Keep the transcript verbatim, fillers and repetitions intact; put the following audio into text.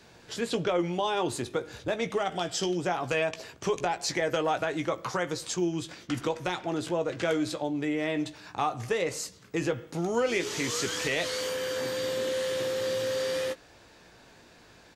So this will go miles, this, but let me grab my tools out of there, put that together like that. You've got crevice tools, you've got that one as well that goes on the end. Uh, this is a brilliant piece of kit.